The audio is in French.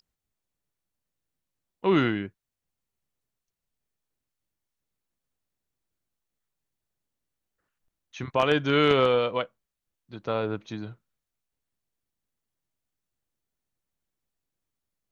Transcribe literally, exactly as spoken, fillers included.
Oui, oui, oui. Tu me parlais de, euh, ouais, de ta d'habitude.